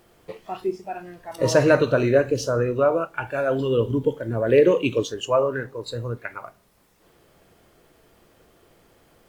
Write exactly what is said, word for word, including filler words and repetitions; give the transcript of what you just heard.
participaran en el carnaval. Esa es la totalidad que se adeudaba a cada uno de los grupos carnavaleros y consensuado en el Consejo del Carnaval.